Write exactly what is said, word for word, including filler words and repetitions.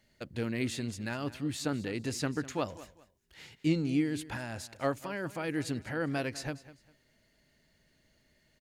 donations now through Sunday, December twelfth. In years past, our firefighters and paramedics have